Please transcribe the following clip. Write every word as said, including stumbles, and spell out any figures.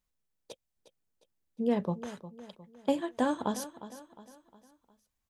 Sünger Bob. Eğer daha az